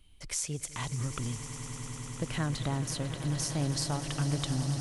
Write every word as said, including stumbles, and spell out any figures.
Succeeds admirably, the Count had answered in the same soft undertone.